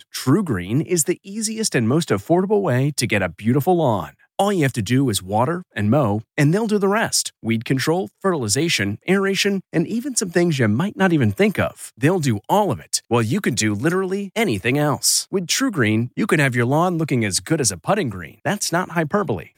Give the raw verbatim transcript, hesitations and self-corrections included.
TruGreen is the easiest and most affordable way to get a beautiful lawn. All you have to do is water and mow, and they'll do the rest. Weed control, fertilization, aeration, and even some things you might not even think of. They'll do all of it, while you can do literally anything else. With TruGreen, you can have your lawn looking as good as a putting green. That's not hyperbole.